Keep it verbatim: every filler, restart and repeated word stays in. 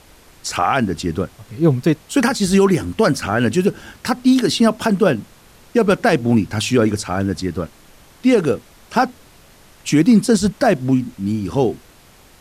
查案的阶段。因为我们这，所以他其实有两段查案的，就是他第一个先要判断要不要逮捕你，他需要一个查案的阶段。第二个，他决定正式逮捕你以后，